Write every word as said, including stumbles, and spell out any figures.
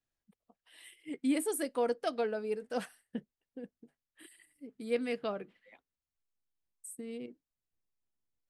Y eso se cortó con lo virtual. Y es mejor, creo. Sí.